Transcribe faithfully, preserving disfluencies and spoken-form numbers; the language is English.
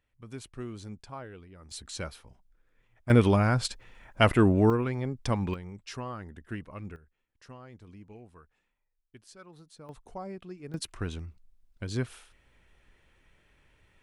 But this proves entirely unsuccessful. And at last, after whirling and tumbling, trying to creep under, trying to leap over, it settles itself quietly in its prison, as if